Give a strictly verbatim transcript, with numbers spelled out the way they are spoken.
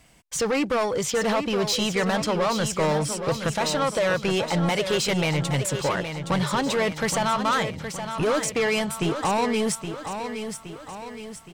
Cerebral is here to help you achieve your mental wellness goals with professional therapy and medication management support. one hundred percent online. You'll experience the all-new